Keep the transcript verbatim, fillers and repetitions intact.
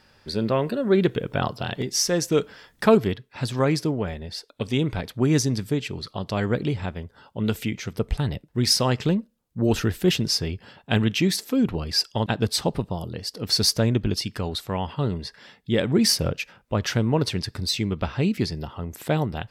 And I'm going to read a bit about that. It says that COVID has raised awareness of the impact we as individuals are directly having on the future of the planet. Recycling, water efficiency, and reduced food waste are at the top of our list of sustainability goals for our homes. Yet research by Trend Monitor into consumer behaviours in the home found that